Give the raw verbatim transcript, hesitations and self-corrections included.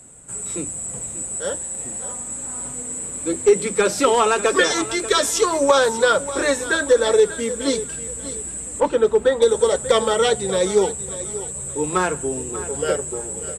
Hein? Donc, éducation, à la mais éducation, wana, président de la République. Ok, nous avons un camarade na yo. Omar Bongo. Omar Bongo.